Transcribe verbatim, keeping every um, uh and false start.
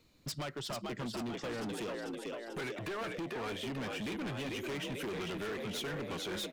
It's Microsoft becomes a new player in the field. But there are people, as you mentioned, even in the education field, that are very concerned about this.